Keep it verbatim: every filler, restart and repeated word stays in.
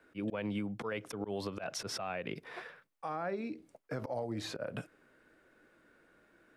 when you break the rules of that society? I have always said